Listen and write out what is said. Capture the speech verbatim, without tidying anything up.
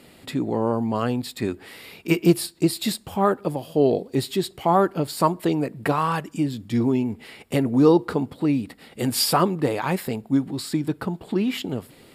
to or our minds to. It, it's, it's just part of a whole. It's just part of something that God is doing and will complete. And someday, I think, we will see the completion of it.